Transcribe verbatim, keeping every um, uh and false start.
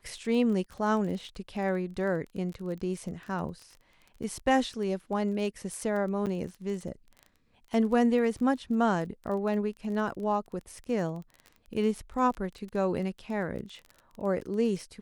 extremely clownish to carry dirt into a decent house, especially if one makes a ceremonious visit. And when there is much mud, or when we cannot walk with skill, it is proper to go in a carriage, or at least to